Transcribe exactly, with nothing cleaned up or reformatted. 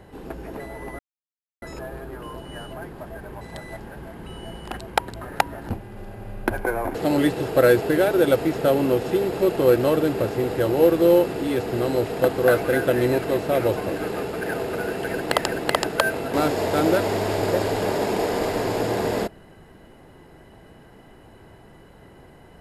Estamos listos para despegar de la pista uno cinco, todo en orden, paciencia a bordo y estimamos cuatro horas treinta minutos a Boston. Más estándar.